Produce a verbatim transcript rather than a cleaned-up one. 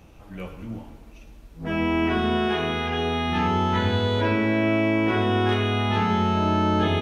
leur louange.